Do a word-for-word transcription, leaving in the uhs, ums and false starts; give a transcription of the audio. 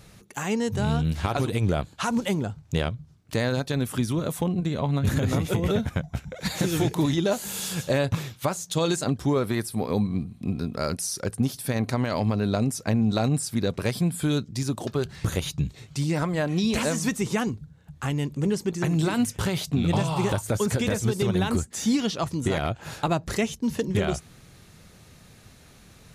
eine da. Hm, Hartmut also, Engler. Hartmut Engler. Ja. Der hat ja eine Frisur erfunden, die auch nach ihm benannt wurde. Fukuhila. Äh, was toll ist an Pur, jetzt, um, als, als Nicht-Fan kann man ja auch mal eine Lanz, einen Lanz wieder brechen für diese Gruppe. Brechten. Die haben ja nie... Das ähm, ist witzig, Jan. Einen, wenn du es mit diesem... Einen Lanz brechten. Oh, das, das, das, uns geht das, das mit dem Lanz tierisch auf den Sack. Ja. Aber brechten finden wir ja. das